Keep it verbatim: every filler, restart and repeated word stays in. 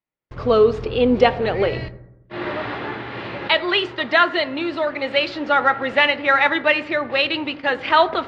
Closed indefinitely. At least a dozen news organizations are represented here. Everybody's here waiting because health